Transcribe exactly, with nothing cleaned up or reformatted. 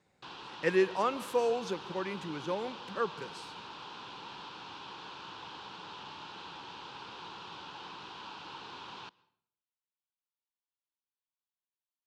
And it unfolds according to his own purpose.